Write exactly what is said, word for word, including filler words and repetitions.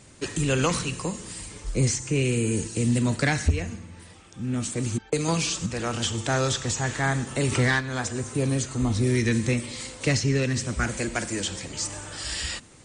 Y lo lógico es que en democracia nos felicitemos de los resultados que sacan el que gana las elecciones, como ha sido evidente que ha sido en esta parte el Partido Socialista.